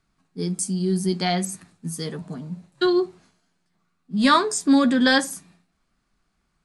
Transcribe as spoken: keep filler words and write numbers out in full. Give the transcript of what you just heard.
Let's use it as zero point two. Young's modulus